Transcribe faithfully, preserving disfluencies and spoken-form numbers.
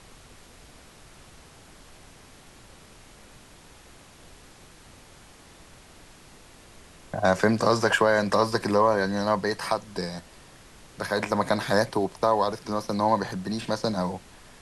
آه، فهمت قصدك شوية. انت قصدك اللي هو يعني انا بقيت حد دخلت لمكان حياته وبتاع، وعرفت مثلا ان هو ما بيحبنيش مثلا، او